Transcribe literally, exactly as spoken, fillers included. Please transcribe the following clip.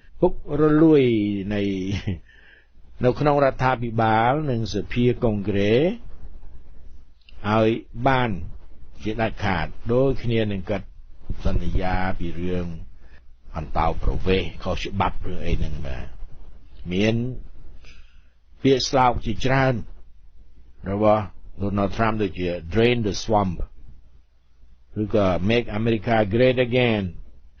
ពុករលួយនៃនៅក្នុងរដ្ឋាភិបាលនិងសភាកុងក្រេឲ្យបានជាដាច់ខាតដោយគ្នានឹងកាត់សន្យាពីរឿងអន្តោប្រវេសន៍ខុសច្បាប់ឬអីហ្នឹងបាទមានពាក្យស្លោកជាច្រើនរបស់ Donald Trump ដូចជា drain the swamp ឬក៏ make America great again